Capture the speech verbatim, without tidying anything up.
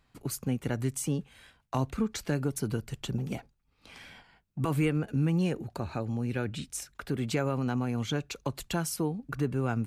w ustnej tradycji, oprócz tego, co dotyczy mnie. Bowiem mnie ukochał mój rodzic, który działał na moją rzecz od czasu, gdy byłam